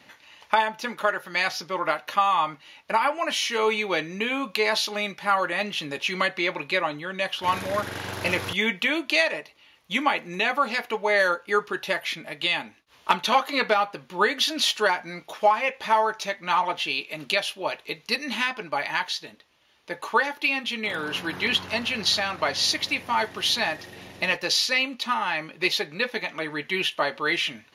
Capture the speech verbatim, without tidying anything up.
Hi, I'm Tim Carter from Ask The Builder dot com, and I want to show you a new gasoline-powered engine that you might be able to get on your next lawnmower. And if you do get it, you might never have to wear ear protection again. I'm talking about the Briggs and Stratton Quiet Power technology, and guess what? It didn't happen by accident. The crafty engineers reduced engine sound by sixty-five percent, and at the same time, they significantly reduced vibration.